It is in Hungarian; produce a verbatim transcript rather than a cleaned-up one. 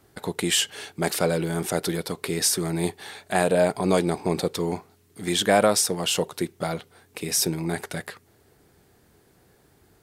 is megfelelően fel tudjatok készülni erre a nagynak mondható vizsgára, szóval sok tippel készülünk nektek.